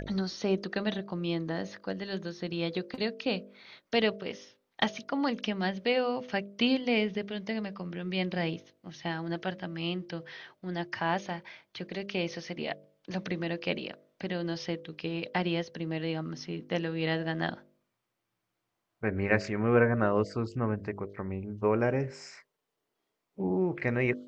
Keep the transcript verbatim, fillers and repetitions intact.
No sé, ¿tú qué me recomiendas? ¿Cuál de los dos sería? Yo creo que, pero pues, así como el que más veo factible es de pronto que me compre un bien raíz, o sea, un apartamento, una casa. Yo creo que eso sería lo primero que haría. Pero no sé, ¿tú qué harías primero, digamos, si te lo hubieras ganado? Pues mira, si yo me hubiera ganado esos noventa y cuatro mil dólares, uh, que no,